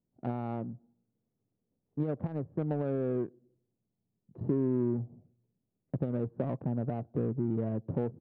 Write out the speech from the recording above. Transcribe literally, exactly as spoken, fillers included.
Um, you know, kind of similar to, if anybody saw kind of after the uh, Tulsa